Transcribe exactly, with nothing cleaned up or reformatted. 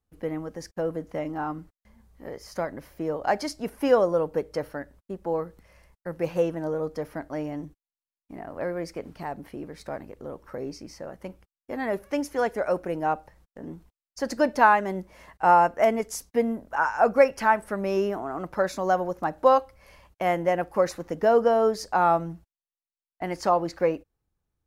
been in with this COVID thing, um, it's starting to feel, I just, you feel a little bit different. People are, are behaving a little differently, and, you know, everybody's getting cabin fever, starting to get a little crazy. So I think, I don't know, things feel like they're opening up, and so it's a good time, and uh, and it's been a great time for me on, on a personal level with my book, and then, of course, with the Go-Go's, um, and it's always great